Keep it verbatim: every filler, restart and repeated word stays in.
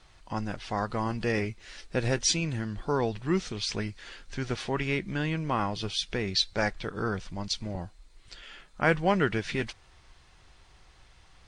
on that far-gone day that had seen him hurled ruthlessly through the forty-eight million miles of space back to Earth once more. I had wondered if he had